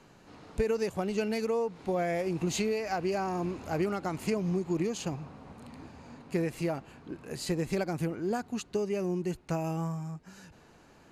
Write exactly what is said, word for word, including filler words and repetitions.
Pero de Juanillo el Negro, pues inclusive había, había una canción muy curiosa que decía, se decía la canción, la custodia ¿dónde está?